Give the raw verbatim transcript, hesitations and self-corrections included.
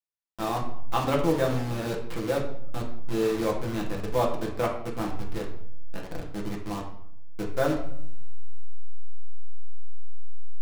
Ja, andra frågan tror jag att jag kan egentligen det var att det blir straff för chansen till det blir man själv.